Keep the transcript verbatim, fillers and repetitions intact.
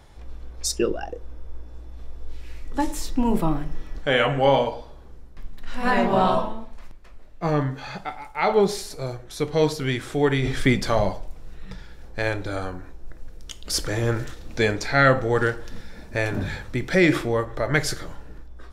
skill at it. Let's move on. Hey, I'm Wall. Hi, Wall. Um, I, I was uh, supposed to be forty feet tall and um, span the entire border and be paid for by Mexico.